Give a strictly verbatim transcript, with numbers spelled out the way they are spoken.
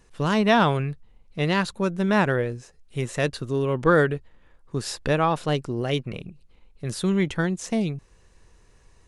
"Fly down and ask what the matter is," he said to the little bird, who sped off like lightning and soon returned saying,